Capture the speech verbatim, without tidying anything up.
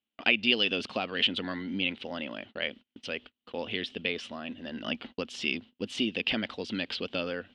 ideally those collaborations are more meaningful anyway, right? It's like, cool, here's the baseline, and then like let's see let's see the chemicals mix with other